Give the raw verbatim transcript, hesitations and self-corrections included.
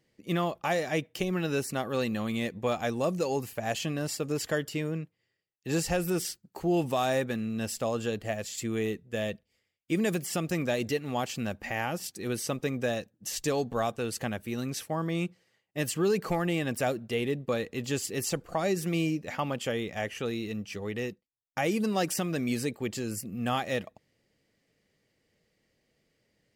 You know, I, I came into this not really knowing it, but I love the old-fashionedness of this cartoon. It just has this cool vibe and nostalgia attached to it that even if it's something that I didn't watch in the past, it was something that still brought those kind of feelings for me. And it's really corny and it's outdated, but it just, it surprised me how much I actually enjoyed it. I even like some of the music, which is not at